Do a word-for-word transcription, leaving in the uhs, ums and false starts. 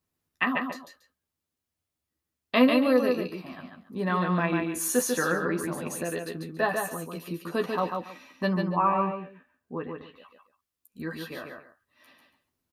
out anywhere that you can. You know, and my sister recently said it to me best, like, if you could help, then why wouldn't you? You're here.